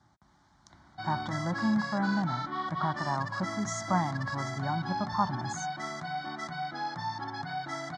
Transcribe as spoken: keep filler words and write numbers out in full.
After looking for a minute, the crocodile quickly sprang towards the young hippopotamus.